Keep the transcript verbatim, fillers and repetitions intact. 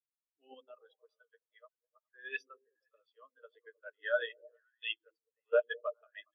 hubo una respuesta efectiva por parte de esta administración, de la Secretaría de, de Infraestructura del departamento.